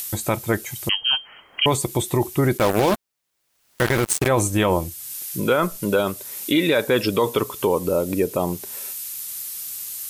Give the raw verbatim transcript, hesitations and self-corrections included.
Star Trek, черт. Просто по структуре того, как этот сериал сделан. Да, да. Или, опять же, Доктор Кто, да, где там